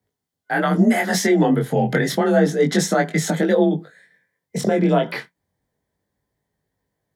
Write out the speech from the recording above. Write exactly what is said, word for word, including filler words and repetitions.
And I've never seen one before, but it's one of those, it just like, it's like a little, it's maybe like